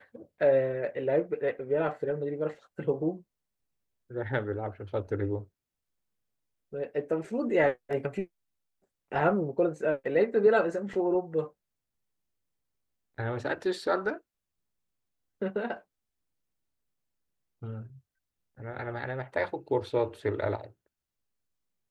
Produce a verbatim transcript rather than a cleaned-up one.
آه اللعيب بيلعب في ريال مدريد، بيلعب في خط الهجوم. لا ما بيلعبش في خط الهجوم. انت المفروض يعني كان في اهم من كل ده، اللعيب ده بيلعب اسامي في اوروبا. انا ما سألتش السؤال ده. مم. انا انا انا محتاج اخد كورسات في الالعاب.